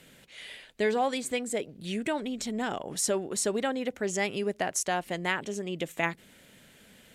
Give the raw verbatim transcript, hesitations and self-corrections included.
There's all these things that you don't need to know. So, so we don't need to present you with that stuff, and that doesn't need to factor